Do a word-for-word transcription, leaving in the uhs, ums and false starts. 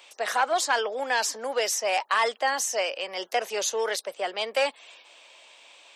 Despejados, algunas nubes eh, altas eh, en el tercio sur especialmente.